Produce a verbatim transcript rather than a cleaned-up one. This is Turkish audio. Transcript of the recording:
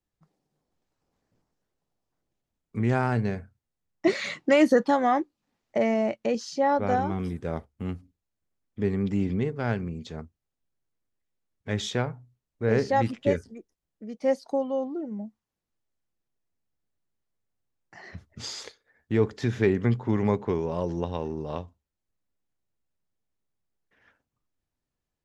Yani Neyse tamam. Ee, eşya da vermem bir daha. Hı. Benim değil mi? Vermeyeceğim. Eşya ve eşya bitki. vites vi- vites kolu olur mu? Yok, tüfeğimin kurma kolu. Allah Allah.